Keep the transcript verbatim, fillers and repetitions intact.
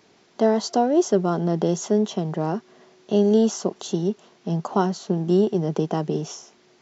There Are stories about Nadasen Chandra Eng Lee Seok Chee and Kwa Soon Bee in The Database